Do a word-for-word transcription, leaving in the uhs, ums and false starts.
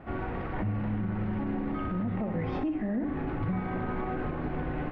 Look over here.